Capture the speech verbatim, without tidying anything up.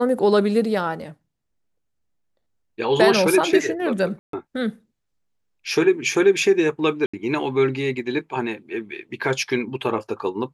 Ekonomik olabilir yani. Ya o zaman Ben şöyle bir olsam şey de yapılabilir. düşünürdüm. Hı. Şöyle bir şöyle bir şey de yapılabilir. Yine o bölgeye gidilip hani e, birkaç gün bu tarafta kalınıp